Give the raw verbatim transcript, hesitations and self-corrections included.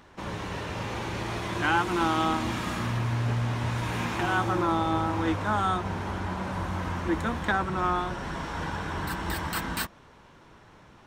Connor. Connor, wake up. Wake up, Connor.